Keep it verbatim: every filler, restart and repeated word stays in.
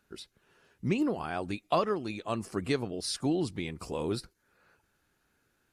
Meanwhile, the utterly unforgivable schools being closed